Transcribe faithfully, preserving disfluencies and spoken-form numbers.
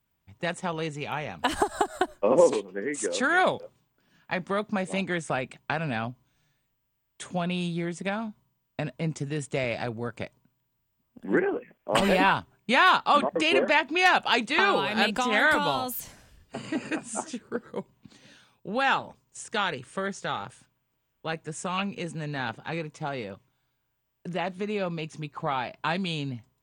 That's how lazy I am. Oh, there you it's go. It's true. I broke my wow. fingers like, I don't know, twenty years ago. And, and to this day, I work it. Really? Oh, oh yeah. Yeah. Oh, Dana, back me up. I do. Oh, I I'm terrible. It's true. Well, Scotty, first off, like the song isn't enough. I got to tell you, that video makes me cry. I mean,